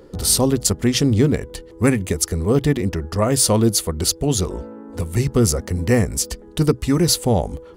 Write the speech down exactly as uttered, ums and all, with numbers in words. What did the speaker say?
the solid separation unit, where it gets converted into dry solids for disposal. The vapors are condensed to the purest form